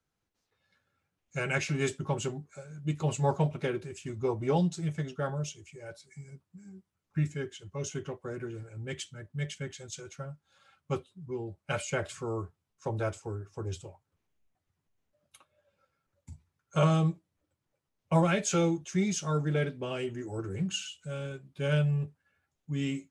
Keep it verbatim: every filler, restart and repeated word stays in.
And actually, this becomes a, uh, becomes more complicated if you go beyond infix grammars, if you add uh, prefix and postfix operators and, and mix, mix fix, et cetera. But we'll abstract for from that for for this talk. Um, all right, so trees are related by reorderings. Uh, then we